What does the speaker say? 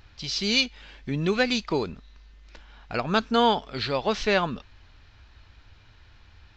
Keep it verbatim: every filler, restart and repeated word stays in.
ici une nouvelle icône. Alors maintenant, je referme